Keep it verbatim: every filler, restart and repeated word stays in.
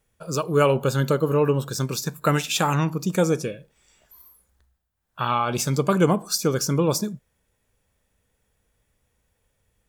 zaujalo, úplně se mi to jako vrhlo do mozku, jsem prostě okamžitě šáhnul po té kazetě. A když jsem to pak doma pustil, tak jsem byl vlastně